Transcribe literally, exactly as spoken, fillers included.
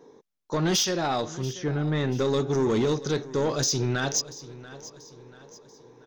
Coneixerà el funcionament de la grua i el tractor assignats